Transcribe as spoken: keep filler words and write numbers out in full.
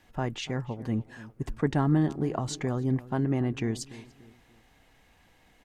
shareholding with predominantly Australian fund managers